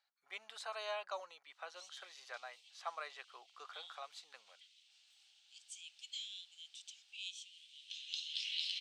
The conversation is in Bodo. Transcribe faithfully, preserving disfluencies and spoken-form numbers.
बिन्दुसाराया गावनि बिफाजों सोरजिजानाय साम्रायजोखौ गोख्रों खालामसिनदोंमोन।